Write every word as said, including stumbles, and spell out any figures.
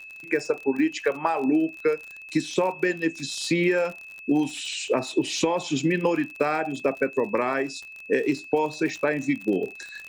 essa política maluca que só beneficia os, as, os sócios minoritários da Petrobras, eh, possa estar em vigor.